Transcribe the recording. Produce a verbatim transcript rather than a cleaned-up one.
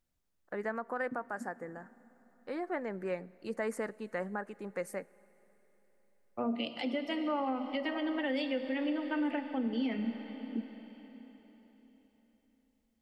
Ahorita me acordé para pasártela. Ellos venden bien y está ahí cerquita, es Marketing P C. Ok, ah, yo tengo, yo tengo el número de ellos, pero a mí nunca me respondían.